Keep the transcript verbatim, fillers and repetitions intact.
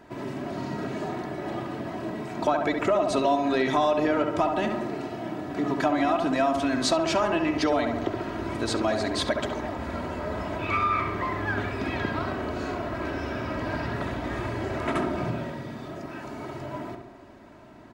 Quite big crowds along the Hard here at Putney. People coming out in the afternoon sunshine and enjoying this amazing spectacle.